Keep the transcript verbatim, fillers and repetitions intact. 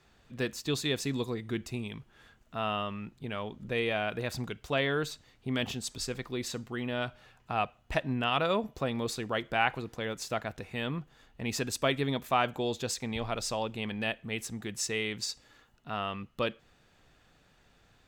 that Steel City F C look like a good team. Um, you know, they uh, they have some good players. He mentioned specifically Sabrina uh, Pettinato, playing mostly right back, was a player that stuck out to him. And he said, despite giving up five goals, Jessica Neal had a solid game in net, made some good saves. Um, but